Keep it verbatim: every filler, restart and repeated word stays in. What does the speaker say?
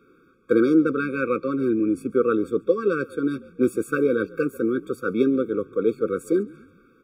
Tremenda plaga de ratones, el municipio realizó todas las acciones necesarias al alcance nuestro, sabiendo que los colegios recién